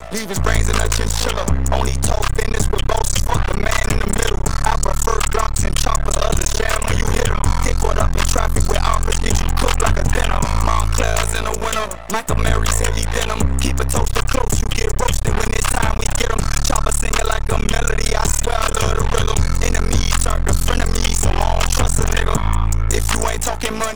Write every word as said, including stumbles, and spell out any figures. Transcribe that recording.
leave his brains in a chinchilla. Only told business with both, fuck the man in the middle. I prefer Glocks and choppers, others jam when you hit them. Get caught up in traffic with offers, get you cooked like a dinner. Montclair's in the winter, Michael Mary's heavy denim. Keep a toaster close, you get roasted when it's time we get them. Chopper singing like a melody, I swear I love the rhythm. Enemies turn to frenemies, so I don't trust a nigga. If you ain't talking money,